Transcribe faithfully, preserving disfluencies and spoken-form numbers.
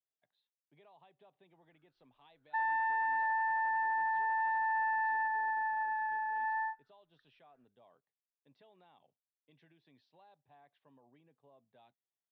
We get all hyped up thinking we're going to get some high-value Jordan Love card, but with zero transparency on available cards and hit rates, it's all just a shot in the dark. Until now, introducing slab packs from arena club dot com.